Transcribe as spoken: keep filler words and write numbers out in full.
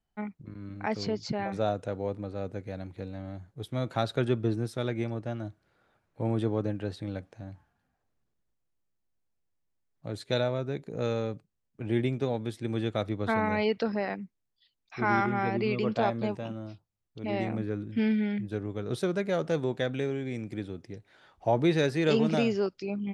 हाँ, हम्म, अच्छा तो अच्छा। मज़ा आता है, बहुत मज़ा आता है कैरम खेलने में। उसमें खासकर जो बिजनेस वाला गेम होता है ना, वो मुझे बहुत इंटरेस्टिंग लगता है। और इसके अलावा देख, रीडिंग तो ऑब्वियसली मुझे काफ़ी पसंद हाँ है। ये तो है। तो हाँ रीडिंग हाँ, कभी भी मेरे को रीडिंग तो टाइम आपने मिलता है ना, तो है। रीडिंग में हम्म हम्म। जल्द ज़रूर करता, उससे पता है क्या होता है, वोकेबलरी भी इंक्रीज़ होती है। हॉबीज़ ऐसी रखो ना, इंक्रीज होती है।